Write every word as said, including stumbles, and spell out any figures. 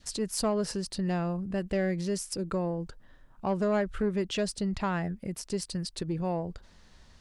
It solaces to know that there exists a gold, although I prove it just in time, its distance to behold.